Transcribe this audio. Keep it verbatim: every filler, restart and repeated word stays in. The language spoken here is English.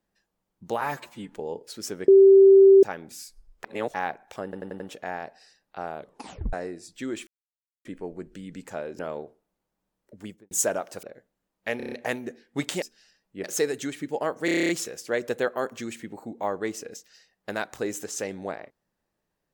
Black people specifically times at punch at uh, as Jewish people would be because, you know, we've been set up to there. And and we can't yeah, say that Jewish people aren't racist, right? That there aren't Jewish people who are racist. And that plays the same way.